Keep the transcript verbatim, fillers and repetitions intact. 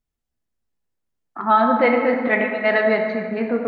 हाँ तो तेरी तो स्टडी वगैरह भी अच्छी थी तो